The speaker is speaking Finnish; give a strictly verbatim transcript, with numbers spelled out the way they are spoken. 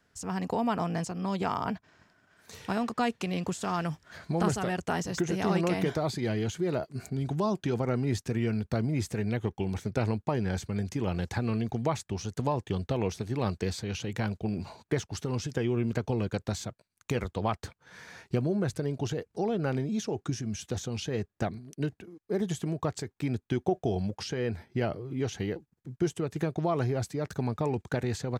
vähän niin kuin oman onnensa nojaan? Vai onko kaikki niin kuin saanut mun tasavertaisesti ja oikein? Oikeita asiaa. Jos vielä niin kuin valtiovarainministeriön tai ministerin näkökulmasta, niin tämähän on painajaismainen tilanne, että hän on niin kuin vastuussa että valtion taloudellisesta tilanteessa, jossa ikään kuin keskustelun sitä juuri, mitä kollegat tässä kertovat. Ja mun mielestä niin kuin se olennainen iso kysymys tässä on se, että nyt erityisesti mun katse kiinnittyy kokoomukseen ja jos he pystyvät ikään kuin vaaleihin asti jatkamaan Gallup-kärjessä ja ovat